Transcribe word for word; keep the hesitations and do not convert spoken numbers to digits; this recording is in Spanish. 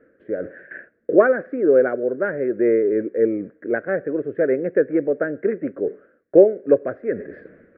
social. ¿Cuál ha sido el abordaje de el, el, la Caja de Seguro Social en este tiempo tan crítico con los pacientes?